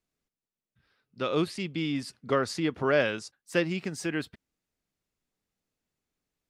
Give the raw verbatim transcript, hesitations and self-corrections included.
The O C B's Garcia Perez said he considers